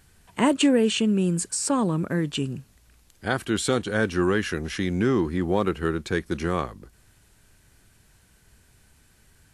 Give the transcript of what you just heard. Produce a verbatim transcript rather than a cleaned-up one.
Adjuration means solemn urging. After such adjuration, she knew he wanted her to take the job.